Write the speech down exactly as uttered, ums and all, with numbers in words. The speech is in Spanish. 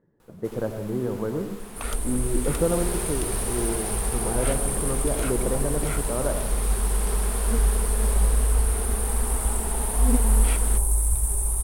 de creación de videojuegos. Y es solamente que eh, su madre aquí en Colombia le prenda la computadora.